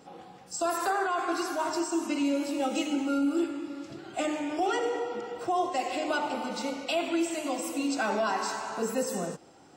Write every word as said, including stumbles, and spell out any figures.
So I started off with just watching some videos, you know, getting the mood. And one quote that came up in legit every single speech I watched was this one.